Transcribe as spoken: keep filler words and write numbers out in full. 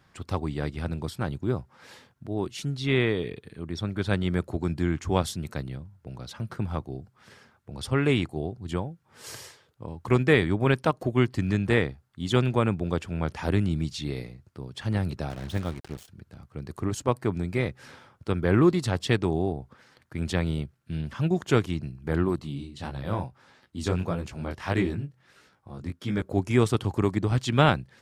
좋다고 이야기하는 것은 아니고요. 뭐 신지혜 우리 선교사님의 곡은 늘 좋았으니까요. 뭔가 상큼하고 뭔가 설레이고 그죠? 어, 그런데 요번에 딱 곡을 듣는데 이전과는 뭔가 정말 다른 이미지의 또 찬양이다라는 생각이 들었습니다. 그런데 그럴 수밖에 없는 게 어떤 멜로디 자체도 굉장히 음, 한국적인 멜로디잖아요. 이전과는 정말 다른 어, 느낌의 곡이어서 더 그러기도 하지만